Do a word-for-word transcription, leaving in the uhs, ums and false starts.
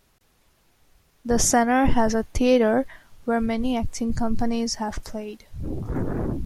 The Centre has a theatre where many acting companies have played.